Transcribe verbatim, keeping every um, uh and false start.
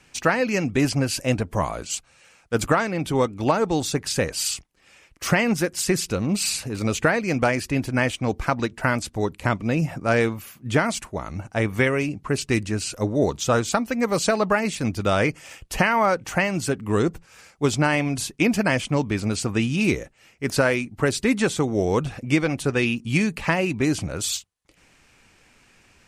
Australian business enterprise that's grown into a global success. Transit Systems is an Australian-based international public transport company. They've just won a very prestigious award, so something of a celebration today. Tower Transit Group was named International Business of the Year. It's a prestigious award given to the U K business